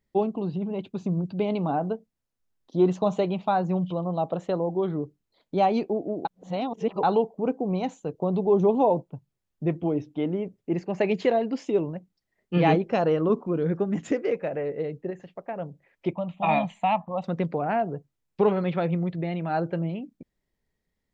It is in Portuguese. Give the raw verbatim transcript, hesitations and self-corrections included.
ou inclusive, né, tipo assim, muito bem animada, que eles conseguem fazer um plano lá pra selar o Gojo. E aí o, o, né, a loucura começa quando o Gojo volta depois, porque ele, eles conseguem tirar ele do selo, né? E Uhum. aí, cara, é loucura. Eu recomendo você ver, cara. É, é interessante pra caramba. Porque quando for Ah, lançar a próxima temporada, provavelmente vai vir muito bem animada também.